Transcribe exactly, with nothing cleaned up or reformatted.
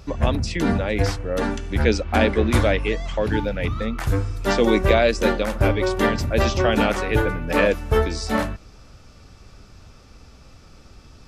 I'm too nice, bro, because I believe I hit harder than I think. So with guys that don't have experience, I just try not to hit them in the head because